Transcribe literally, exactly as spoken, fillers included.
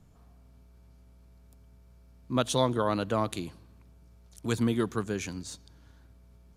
much longer on a donkey with meager provisions.